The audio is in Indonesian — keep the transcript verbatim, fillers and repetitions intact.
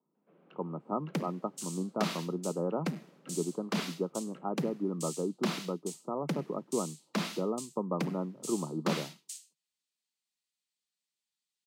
Komnas H A M lantas meminta pemerintah daerah menjadikan kebijakan yang ada di lembaga itu sebagai salah satu acuan dalam pembangunan rumah ibadah.